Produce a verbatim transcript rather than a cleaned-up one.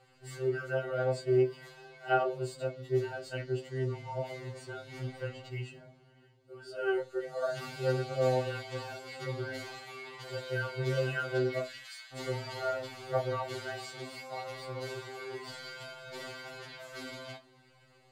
As soon as that rattlesnake Alpha stepped into that cypress tree in the wall and sat in the vegetation, it was uh, pretty hard to let it all that they had the shrubbery. But you know, we really have very much some uh, rubber on the nice spots, so